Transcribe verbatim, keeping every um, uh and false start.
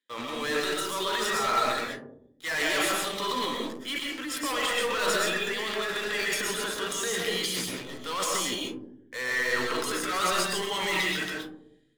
A moeda desvalorizada, né? Que aí afasta todo mundo. E principalmente porque o Brasil ele tem uma dependência no setor de serviço. Então, assim, é, o Banco Central às vezes toma uma medida